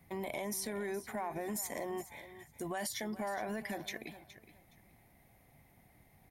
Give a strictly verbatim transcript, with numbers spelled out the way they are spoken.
in Saru Province in the western part of the country.